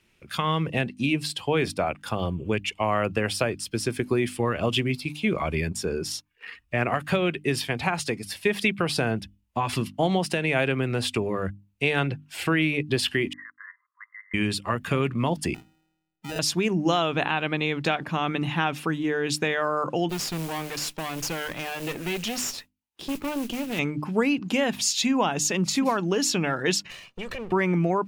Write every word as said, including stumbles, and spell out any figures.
dot com and eves toys dot com, which are their sites specifically for L G B T Q audiences. And our code is fantastic. It's fifty percent off of almost any item in the store and free discreet shipping when you use our code MULTI. Yes, we love adam and eve dot com and have for years. They are our oldest and longest sponsor, and they just keep on giving great gifts to us and to our listeners. You can bring more